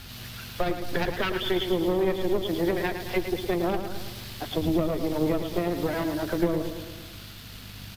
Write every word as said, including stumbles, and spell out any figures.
Like, I had a conversation with Louie. I said, listen, you're going to have to take this thing up. I said, you know, you know, we understand, Brown, we're not going to be able to